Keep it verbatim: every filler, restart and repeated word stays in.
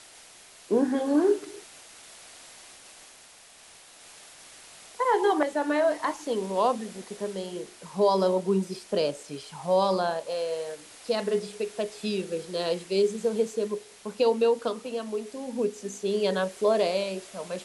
Uhum. É, não, mas a maior assim, óbvio que também rola alguns estresses, rola, eh, quebra de expectativas, né, às vezes eu recebo porque o meu camping é muito roots, assim, é na floresta, é uma